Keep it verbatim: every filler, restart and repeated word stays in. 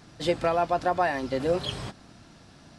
A gente pra lá pra trabalhar, entendeu?